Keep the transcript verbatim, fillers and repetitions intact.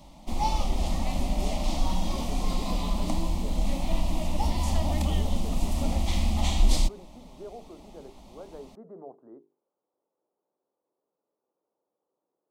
zéro Covid à la chinoise a été démantelée.